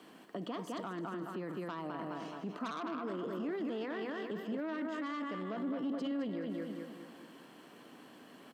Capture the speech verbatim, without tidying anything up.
a guest, a guest on, on Fear to Fire. Fire. You probably, if you're there, if you're on track and loving what you do and you're, you're